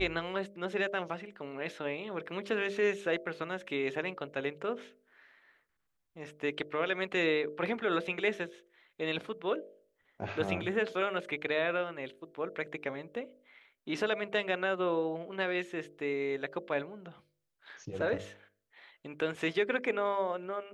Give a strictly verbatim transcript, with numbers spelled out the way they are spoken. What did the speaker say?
que no es, no sería tan fácil como eso, ¿eh? Porque muchas veces hay personas que salen con talentos, este, que probablemente, por ejemplo, los ingleses en el fútbol, los Ajá. ingleses fueron los que crearon el fútbol prácticamente y solamente han ganado una vez, este, la Copa del Mundo, Cierto. ¿sabes? Entonces yo creo que no, no,